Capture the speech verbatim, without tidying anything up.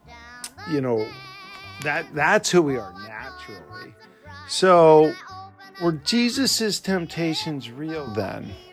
you know, that that's who we are naturally. So were Jesus's temptations real then?